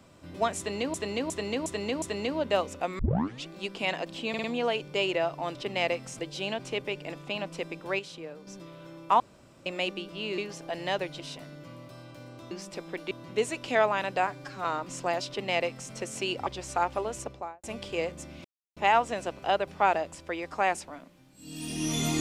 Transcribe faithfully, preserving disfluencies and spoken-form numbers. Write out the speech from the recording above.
Once the new, the new, the new, the new, the new adults emerge, you can accumulate data on genetics, the genotypic and phenotypic ratios. Also, they may be used another gene to produce. Visit Carolina dot com slash genetics to see our Drosophila supplies and kits, thousands of other products for your classroom.